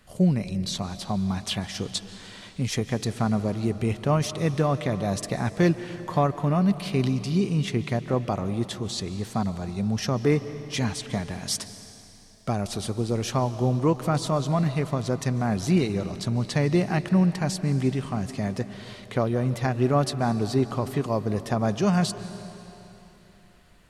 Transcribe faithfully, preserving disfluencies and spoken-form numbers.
خون این ساعت‌ها مطرح شد. این شرکت فناوری بهداشت ادعا کرده است که اپل کارکنان کلیدی این شرکت را برای توسعه فناوری مشابه جذب کرده است. بر اساس گزارش‌ها، گمرک و سازمان حفاظت مرزی ایالات متحده اکنون تصمیم گیری خواهد کرد که آیا این تغییرات به اندازه کافی قابل توجه است